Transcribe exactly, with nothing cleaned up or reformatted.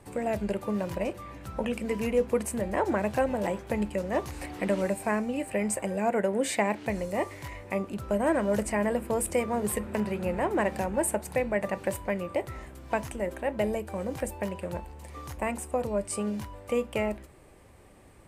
ஃபுல்லாக இருந்திருக்கும்னு நம்புகிறேன். உங்களுக்கு இந்த வீடியோ பிடிச்சிருந்ததுன்னா மறக்காமல் லைக் பண்ணிக்கோங்க அண்ட் உங்களோட ஃபேமிலி ஃப்ரெண்ட்ஸ் எல்லாரோடவும் ஷேர் பண்ணுங்கள். அண்ட் இப்போ தான் நம்மளோட சேனலை ஃபர்ஸ்ட் டைமாக விசிட் பண்ணுறீங்கன்னா மறக்காமல் சப்ஸ்கிரைப் பட்டனை ப்ரெஸ் பண்ணிவிட்டு பக்கத்தில் இருக்கிற பெல் ஐக்கானும் ப்ரெஸ் பண்ணிக்கோங்க. தேங்க்ஸ் ஃபார் வாட்சிங். Take care.